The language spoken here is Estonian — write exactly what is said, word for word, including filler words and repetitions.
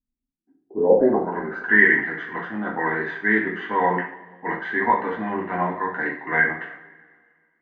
Kui abilugu registreerimiseks oleks Õnnepalu ees veel üks saal, oleks see juhataja sõnul täna ka käiku läinud.